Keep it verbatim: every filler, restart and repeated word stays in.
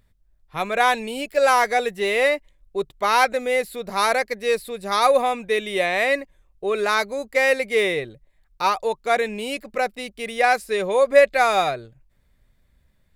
हमरा नीक लागल जे उत्पादमे सुधारक जे सुझाव हम देलियनि ओ लागू कयल गेल आ ओकर नीक प्रतिक्रिया सेहो भेटल।